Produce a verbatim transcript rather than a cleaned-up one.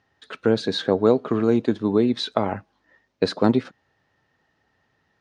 Expresses how well correlated the waves are, as quantified